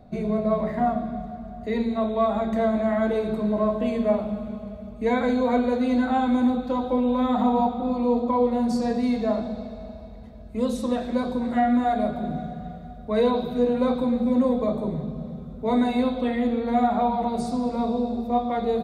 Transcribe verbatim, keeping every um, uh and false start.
والأرحام إن الله كان عليكم رقيبا. يا أيها الذين آمنوا اتقوا الله وقولوا قولا سديدا يصلح لكم أعمالكم ويغفر لكم ذنوبكم ومن يطع الله ورسوله فقد